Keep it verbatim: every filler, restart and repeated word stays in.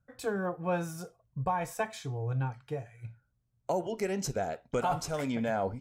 character was bisexual and not gay. Oh, we'll get into that, but I'm telling you now,